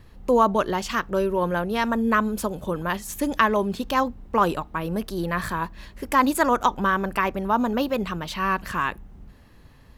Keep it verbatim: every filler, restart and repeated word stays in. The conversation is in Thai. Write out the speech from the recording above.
ตัวบทและฉากโดยรวมแล้วเนี่ยมันนำส่งผลมาซึ่งอารมณ์ที่แก้วปล่อยออกไปเมื่อกี้นะคะคือการที่จะลดออกมามันกลายเป็นว่ามันไม่เป็นธรรมชาติค่ะ